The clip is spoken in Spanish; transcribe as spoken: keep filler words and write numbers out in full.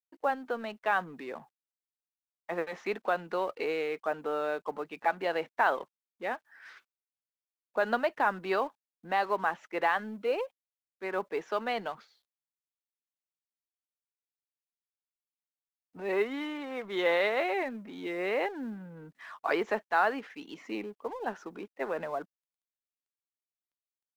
cuando me cambio, es decir, cuando, eh, cuando como que cambia de estado, ¿ya? Cuando me cambio, me hago más grande, pero peso menos. ¡Ey! Bien, bien. Oye, esa estaba difícil. ¿Cómo la supiste? Bueno, igual.